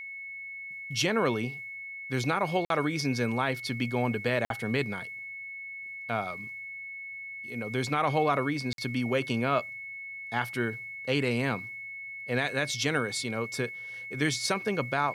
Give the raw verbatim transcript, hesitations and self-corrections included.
generally, there's not a whole lot of reasons in life to be going to bed after midnight. Um, you know, there's not a whole lot of reasons to be waking up after eight a.m. And that, that's generous, you know, to, there's something about